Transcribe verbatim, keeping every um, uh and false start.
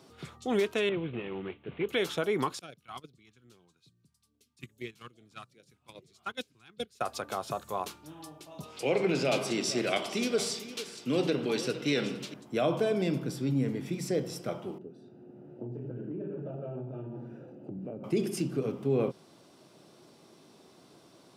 un vietējie uzņēmumi. Tad iepriekš arī maksāja prāvas biedri naudas. Cik biedri organizācijās ir palicis tagad, Lembergs atsakās atklāt. Organizācijas ir aktīvas, nodarbojas ar tiem jautājumiem, kas viņiem ir fiksēti statūtos. Tik, cik to